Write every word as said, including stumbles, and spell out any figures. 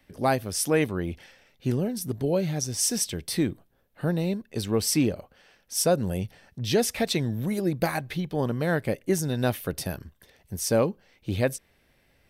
life of slavery, he learns the boy has a sister too. Her name is Rocio. Suddenly, just catching really bad people in America isn't enough for Tim, and so he heads